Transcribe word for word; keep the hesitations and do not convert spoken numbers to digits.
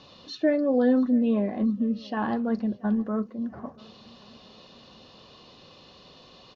String loomed near, and he shied like an unbroken coal.